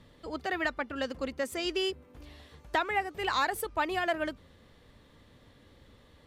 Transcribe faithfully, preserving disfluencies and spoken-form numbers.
உத்தரவிடப்பட்டுள்ளது குறித்த செய்தி. தமிழகத்தில் அரசு பணியாளர்களுக்கு